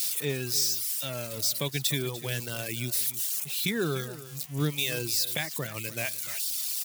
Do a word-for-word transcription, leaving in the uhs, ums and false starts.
is uh, spoken to when uh, you hear Rumia's background and that